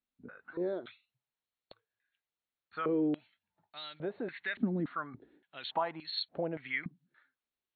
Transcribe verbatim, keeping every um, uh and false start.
But, yeah. So uh, this is definitely from uh, Spidey's point of view.